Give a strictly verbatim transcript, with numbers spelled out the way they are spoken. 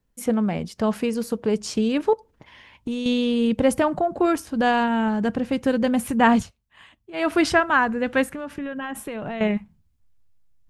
ensino médio. Então, eu fiz o supletivo e prestei um concurso da, da prefeitura da minha cidade. E aí eu fui chamada depois que meu filho nasceu. É.